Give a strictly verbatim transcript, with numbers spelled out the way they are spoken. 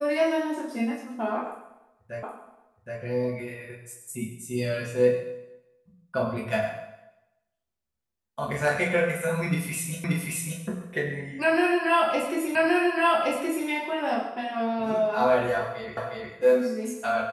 ¿Podrías dar más opciones, por favor? O sea, o sea, creo que sí, sí, a veces complicada. Aunque sabes que creo que está muy difícil, difícil. Que No, no, no, no, es que sí, no, no, no, no, es que sí me acuerdo, pero... A ver, ya, ok, ok. Entonces, a ver.